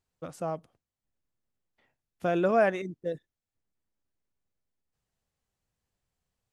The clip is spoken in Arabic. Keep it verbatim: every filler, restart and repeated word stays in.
لا صعب. فاللي هو يعني انت.